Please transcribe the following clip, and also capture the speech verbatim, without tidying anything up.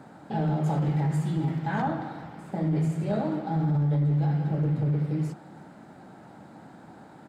uh, fabrikasi metal, stainless steel, uh, dan juga produk-produk